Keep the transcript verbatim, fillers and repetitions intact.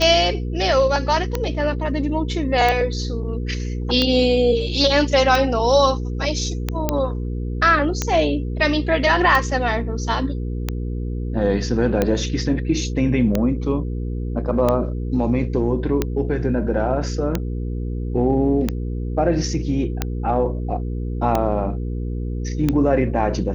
meu, agora também tá na parada de multiverso e, e entra herói novo, mas tipo, ah, não sei. Pra mim perdeu a graça a Marvel, sabe? É, isso é verdade. Acho que sempre que estendem muito, acaba um momento ou outro, ou perdendo a graça, ou para de seguir a, a, a singularidade da